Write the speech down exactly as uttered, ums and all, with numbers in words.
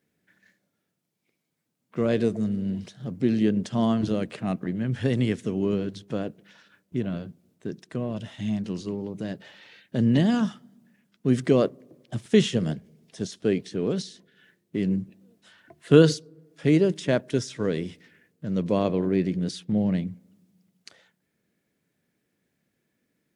greater than a billion times. I can't remember any of the words, but, you know, that God handles all of that. And now we've got a fisherman to speak to us in First Peter chapter three in the Bible reading this morning.